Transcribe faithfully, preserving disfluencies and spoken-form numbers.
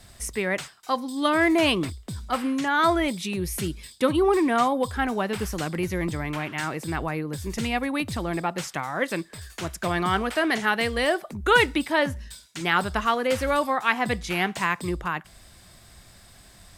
spirit of learning, of knowledge, you see. Don't you want to know what kind of weather the celebrities are enjoying right now? Isn't that why you listen to me every week, to learn about the stars and what's going on with them and how they live? Good, because now that the holidays are over, I have a jam-packed new podcast